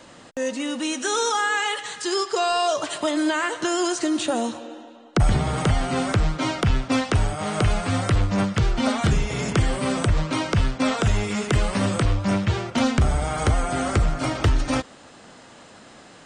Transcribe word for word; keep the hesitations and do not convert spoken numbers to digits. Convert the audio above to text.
Could you be the one to call when I lose control?